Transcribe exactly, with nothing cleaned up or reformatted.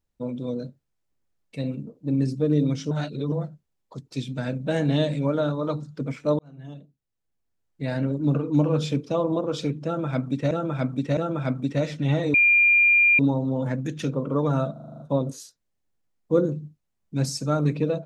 الموضوع ده. كان بالنسبة لي المشروع اللي هو كنتش بحبها نهائي، ولا ولا كنت بشربها نهائي. يعني مر- مرة شربتها، والمرة شربتها ما حبيتها ما حبيتها ما حبيتهاش نهائي، وما ما حبيتش أجربها خالص. قلت بس بعد كده